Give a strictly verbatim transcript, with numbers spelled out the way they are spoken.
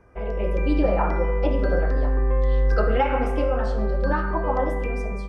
riprese video e audio e di fotografia. Scoprirai come scrivere una sceneggiatura o come allestire un semplice